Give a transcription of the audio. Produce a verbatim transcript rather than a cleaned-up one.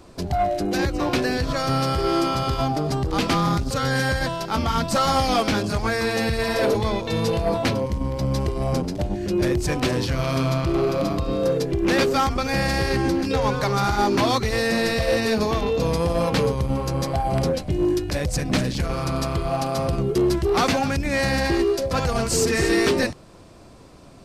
Begum deja, amante, amante, menzwe, it's in deja. Les femmes non kama moge, it's in deja. Avant minuit, pas dans le